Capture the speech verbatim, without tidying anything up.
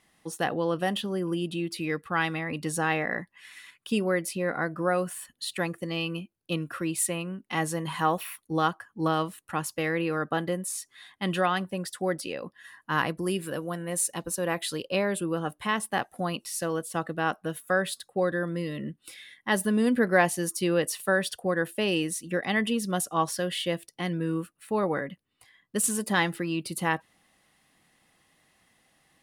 that will eventually lead you to your primary desire. Keywords here are growth, strengthening, increasing, as in health, luck, love, prosperity, or abundance, and drawing things towards you. Uh, I believe that when this episode actually airs, we will have passed that point. So let's talk about the first quarter moon. As the moon progresses to its first quarter phase, your energies must also shift and move forward. This is a time for you to tap